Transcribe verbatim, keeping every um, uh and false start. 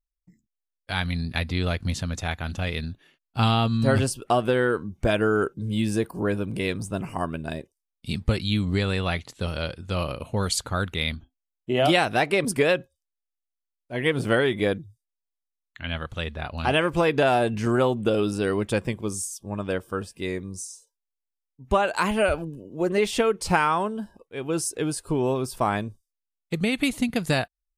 I mean, I do like me some Attack on Titan. Um, there are just other better music rhythm games than Harmonite. But you really liked the the horse card game. Yeah, yeah, that game's good. That game is very good. I never played that one. I never played uh, Drill Dozer, which I think was one of their first games. But I don't. When they showed Town, it was it was cool. It was fine. It made me think of that